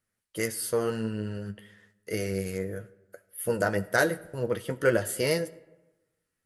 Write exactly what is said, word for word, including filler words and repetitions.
que son eh, fundamentales, como por ejemplo la ciencia.